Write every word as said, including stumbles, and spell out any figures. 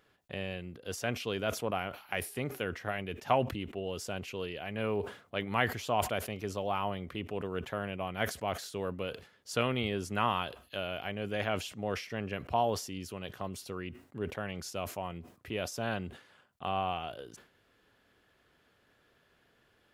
And essentially, that's what I, I think they're trying to tell people, essentially. I know, like, Microsoft, I think, is allowing people to return it on Xbox Store, but Sony is not. Uh, I know they have more stringent policies when it comes to re- returning stuff on P S N. Uh,